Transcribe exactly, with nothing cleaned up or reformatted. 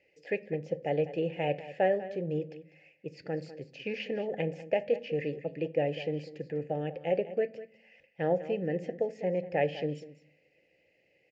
District municipality had failed to meet its constitutional and statutory obligations to provide adequate, healthy municipal sanitation